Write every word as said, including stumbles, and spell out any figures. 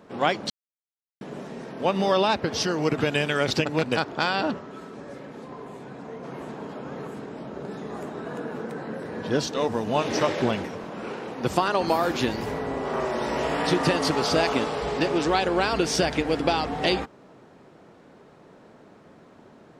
Right. One more lap, it sure would have been interesting, wouldn't it? Just over one truck length. The final margin, two tenths of a second. It was right around a second with about eight.